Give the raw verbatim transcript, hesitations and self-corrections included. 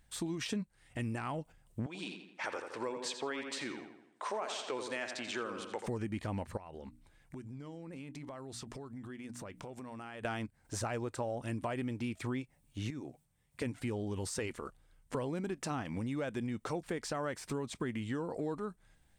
solution, and now we have a throat spray too. Crush those nasty germs before they become a problem. With known antiviral support ingredients like povidone iodine, xylitol, and vitamin D three, you can feel a little safer. For a limited time, when you add the new Cofix R X throat spray to your order,